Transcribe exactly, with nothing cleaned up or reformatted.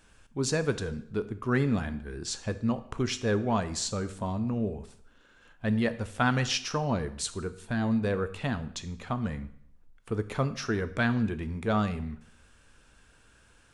was evident that the Greenlanders had not pushed their way so far north, and yet the famished tribes would have found their account in coming, for the country abounded in game.